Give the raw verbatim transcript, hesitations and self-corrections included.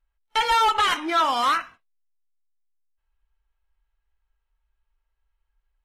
Hello bạn nhỏ.